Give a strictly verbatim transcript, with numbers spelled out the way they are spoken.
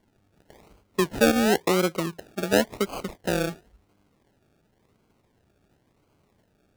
Вечерний Ургант, двадцать шестое.